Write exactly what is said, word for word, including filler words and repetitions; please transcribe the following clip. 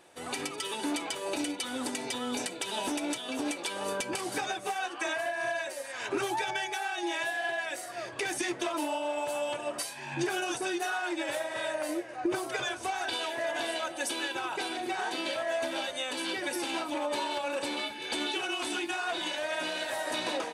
Nunca me faltes, nunca me engañes, que sin tu amor yo no soy nadie. Nunca me faltes, nunca me faltes, nena, nunca me engañes, que sin tu amor